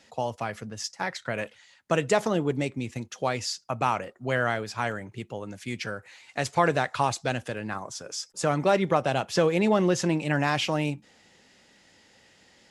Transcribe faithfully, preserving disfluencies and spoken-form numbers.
qualify for this tax credit, but it definitely would make me think twice about it, where I was hiring people in the future as part of that cost benefit analysis. So I'm glad you brought that up. So anyone listening internationally,